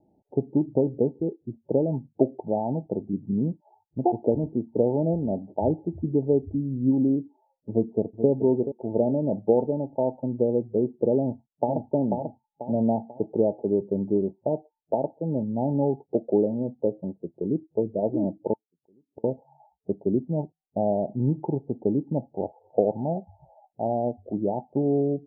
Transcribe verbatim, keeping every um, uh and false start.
като той беше изстрелян буквално преди дни на последното изстрелване на двадесет и девети юли вечерта българско време на борда на Falcon девет бе изстрелян Spartan на нашите приятели от EnduroSat. Spartan е най-новото поколение тесен сателит. Той даже не е просто сателит, той е сателитна, а, микросателитна платформа, а, която